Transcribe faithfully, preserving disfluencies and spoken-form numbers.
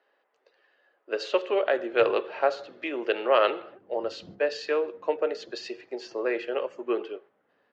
The software I develop has to build and run on a special company-specific installation of Ubuntu.